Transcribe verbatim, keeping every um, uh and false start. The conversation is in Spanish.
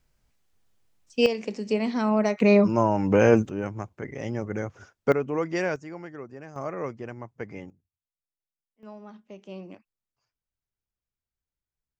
Sí, el que tú tienes ahora, creo. No, hombre, el tuyo es más pequeño, creo. Pero tú lo quieres así como el que lo tienes ahora o lo quieres más pequeño. No, más pequeño.